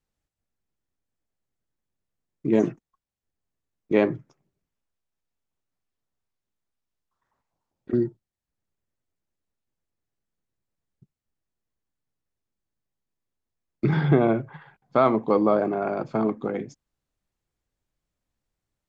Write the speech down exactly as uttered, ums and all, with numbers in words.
جامد. جامد. مم. فاهمك والله، انا فاهمك كويس.